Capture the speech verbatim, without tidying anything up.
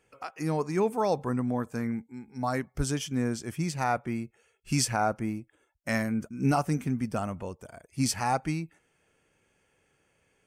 you know, the overall Brind'Amour thing, my position is if he's happy, he's happy, and nothing can be done about that. He's happy.